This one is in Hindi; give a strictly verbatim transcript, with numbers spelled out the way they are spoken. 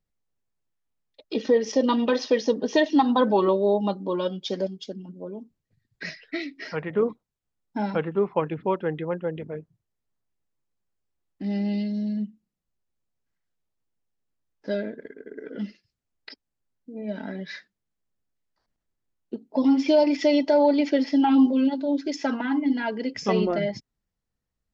ये फिर से नंबर्स, फिर से सिर्फ नंबर बोलो, वो मत बोलो, अनुच्छेद अनुच्छेद मत बोलो। थर्टी टू हाँ। Thirty two forty four twenty one twenty five यार कौन सी वाली संहिता बोली, फिर से नाम बोलना। तो उसकी समान है नागरिक संहिता है।